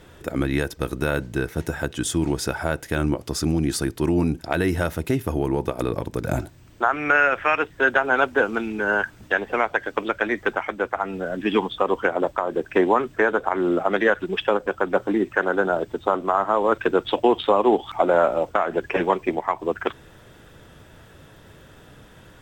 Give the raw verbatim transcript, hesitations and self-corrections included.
عمليات بغداد فتحت جسور وساحات كان المعتصمون يسيطرون عليها، فكيف هو الوضع على الأرض الآن؟ نعم فارس، دعنا نبدأ من يعني سمعتك قبل قليل تتحدث عن الهجوم الصاروخي على قاعدة كي واحد. قيادة على العمليات المشتركة قبل قليل كان لنا اتصال معها وأكدت سقوط صاروخ على قاعدة كي واحد في محافظة كركوك.